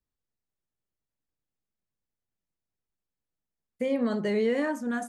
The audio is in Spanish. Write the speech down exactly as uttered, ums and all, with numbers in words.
Sí, Montevideo es una